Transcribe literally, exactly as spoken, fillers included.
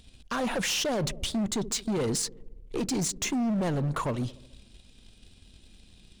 I have shed pewter tears. It is too melancholy.